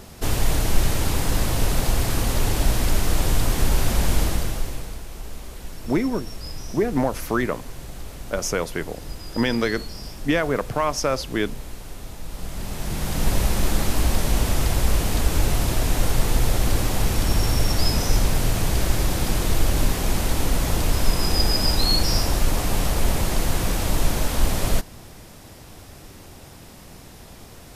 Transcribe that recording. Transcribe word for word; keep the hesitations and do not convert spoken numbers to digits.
We were, we had more freedom as salespeople. I mean, the, yeah, we had a process. We had.